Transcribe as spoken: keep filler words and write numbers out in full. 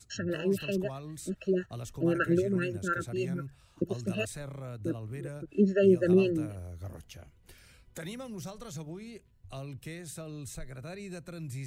segons dels quals a les comarques gironines, que serien el de la Serra de l'Albera i el de l'Alta Garrotxa. Tenim amb nosaltres avui el que és el secretari de Transició